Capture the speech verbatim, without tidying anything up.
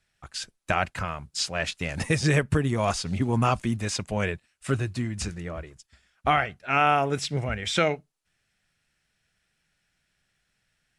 dot com slash Dan. They're pretty awesome. You will not be disappointed for the dudes in the audience. All right, uh, let's move on here. So